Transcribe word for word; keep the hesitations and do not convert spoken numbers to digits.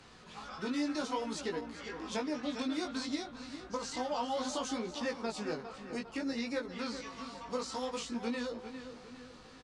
Дүниені соғымыз керек. Және бұл дүние бізге бір сауап амал жасау үшін келетін мәселелер. Өйткені егер біз бір сауап үшін дүние